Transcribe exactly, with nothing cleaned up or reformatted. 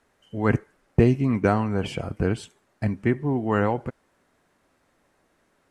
were taking down their shutters and people were opening